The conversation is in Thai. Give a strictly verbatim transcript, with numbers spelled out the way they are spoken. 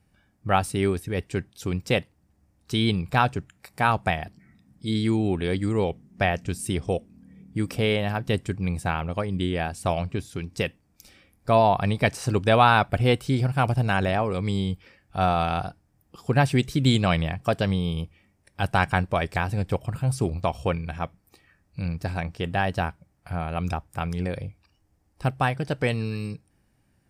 บราซิล สิบเอ็ดจุดศูนย์เจ็ด จีน เก้าจุดเก้าแปด อี ยู หรือยุโรป แปดจุดสี่หก ยู เค นะครับ เจ็ดจุดหนึ่งสาม แล้วก็อินเดีย สองจุดศูนย์เจ็ด ก็อันนี้ก็จะสรุปได้ว่าประเทศที่ค่อนข้างพัฒนาแล้วหรือมีคุณภาพชีวิตที่ดีหน่อยเนี่ยก็จะมีอัตราการปล่อยก๊าซเรือนกระจกค่อนข้างสูงต่อคนนะครับจะสังเกตได้จากลำดับตามนี้เลยถัดไปก็จะเป็น